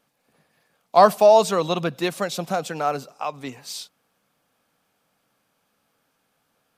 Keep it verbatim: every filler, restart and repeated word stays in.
Our falls are a little bit different. Sometimes they're not as obvious.